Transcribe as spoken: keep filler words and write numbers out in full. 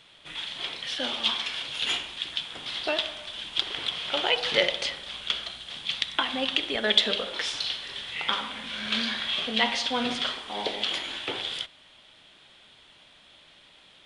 So, but I liked it. I may get the other two books. Um, the next one's called